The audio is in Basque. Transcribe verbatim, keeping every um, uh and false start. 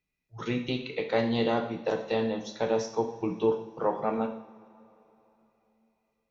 Urritik ekainera bitartean euskarazko kultur programak